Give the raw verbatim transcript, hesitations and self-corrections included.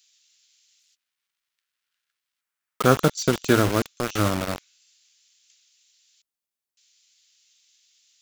Как отсортировать по жанрам?